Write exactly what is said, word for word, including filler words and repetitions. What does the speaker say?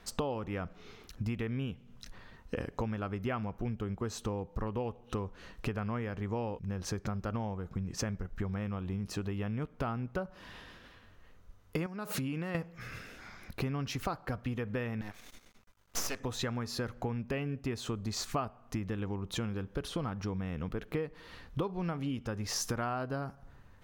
storia di Rémy, Eh, come la vediamo appunto in questo prodotto che da noi arrivò nel settantanove, quindi sempre più o meno all'inizio degli anni ottanta, è una fine che non ci fa capire bene se possiamo essere contenti e soddisfatti dell'evoluzione del personaggio o meno, perché dopo una vita di strada